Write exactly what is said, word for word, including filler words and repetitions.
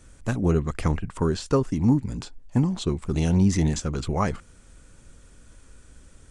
That would have accounted for his stealthy movements and also for the uneasiness of his wife.